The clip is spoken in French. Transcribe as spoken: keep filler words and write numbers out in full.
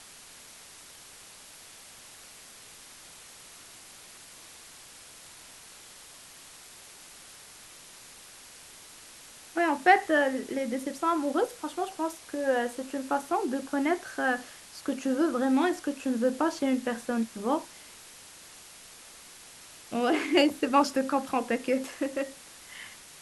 Ouais, en fait, euh, les déceptions amoureuses, franchement, je pense que euh, c'est une façon de connaître euh, ce que tu veux vraiment et ce que tu ne veux pas chez une personne, tu vois. Ouais, c'est bon, je te comprends, t'inquiète.